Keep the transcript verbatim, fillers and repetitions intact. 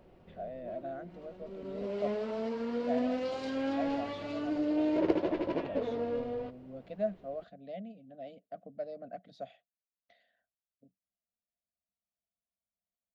آه، انا عندي هوايات برضه اللي هي الطبخ يعني. ايوه، عشان انا مثلا وكده، فهو خلاني ان انا ايه اكل بقى دايما اكل صحي.